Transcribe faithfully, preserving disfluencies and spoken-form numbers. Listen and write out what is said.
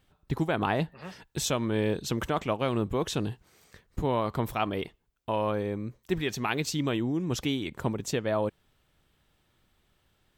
det kunne være mig, uh-huh. som, øh, som knokler røvnet bukserne på at komme fremad. Og øh, det bliver til mange timer i ugen. Måske kommer det til at være over